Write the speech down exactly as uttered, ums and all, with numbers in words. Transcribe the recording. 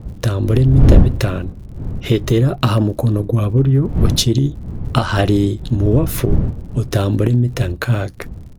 Tambura emita bitaano, hetera aha mukono gwa buryo okiri ahari muwafu otambure emita nkaaga.